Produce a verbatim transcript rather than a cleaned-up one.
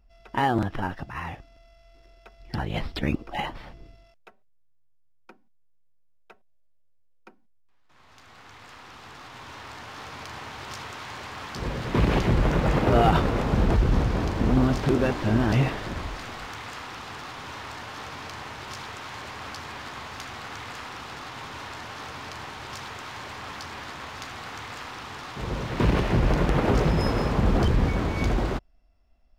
I don't want to talk about it. I'll just drink less. Ugh. I'm not too bad tonight.